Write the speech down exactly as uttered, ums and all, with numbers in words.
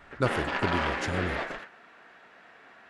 Nothing could be more charming.